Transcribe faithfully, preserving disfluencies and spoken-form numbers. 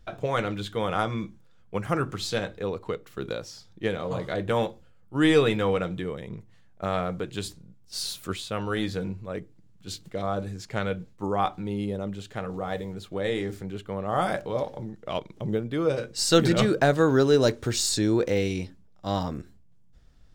that point, I'm just going, I'm one hundred percent ill-equipped for this. You know, like I don't really know what I'm doing, uh, but just for some reason, like just God has kind of brought me, and I'm just kind of riding this wave and just going, all right, well, I'm I'll, I'm going to do it. So you did know? you ever really like pursue a, um,